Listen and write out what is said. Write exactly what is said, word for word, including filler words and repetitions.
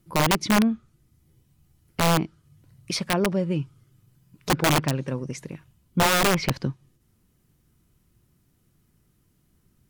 κορίτσι μου, ε, είσαι καλό παιδί και πολύ καλή τραγουδίστρια. Μου αρέσει αυτό.